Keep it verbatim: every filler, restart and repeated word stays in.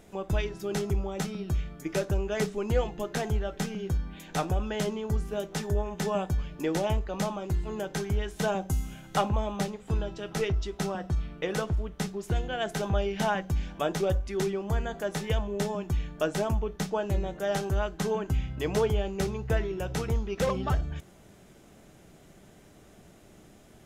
Mwapaizoni ni mwalili Vikakangaifo neo mpakani la pili Amameni uzati womvwako Newanka mama nifuna kuyesako Amama nifuna chapeche kwati Elo futi kusangala samaihati Mantu ati uyu mwana kazi ya muoni Bazambo tukwana nakayanga agoni Nemoya noni nkali la kulimbikila